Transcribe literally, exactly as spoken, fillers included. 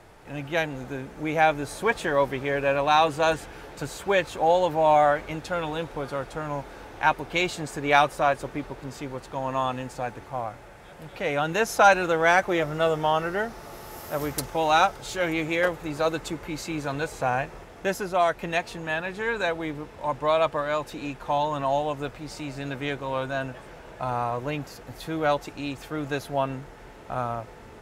And again, the, we have the switcher over here that allows us to switch all of our internal inputs, our internal applications to the outside so people can see what's going on inside the car. Okay, on this side of the rack we have another monitor that we can pull out. I'll show you here with these other two P Cs on this side. This is our connection manager that we've brought up our L T E call, and all of the P Cs in the vehicle are then uh, linked to L T E through this one uh,